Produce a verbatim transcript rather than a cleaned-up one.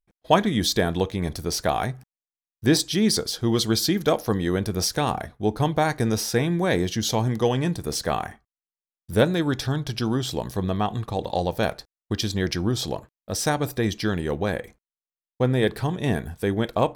Why do you stand looking into the sky? This Jesus, who was received up from you into the sky, will come back in the same way as you saw him going into the sky." Then they returned to Jerusalem from the mountain called Olivet, which is near Jerusalem, a Sabbath day's journey away. When they had come in, they went up